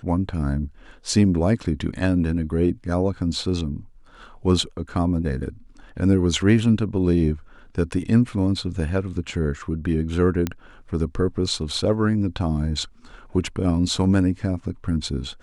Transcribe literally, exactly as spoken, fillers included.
one time seemed likely to end in a great Gallican schism, was accommodated, and there was reason to believe that the influence of the head of the church would be exerted for the purpose of severing the ties which bound so many Catholic princes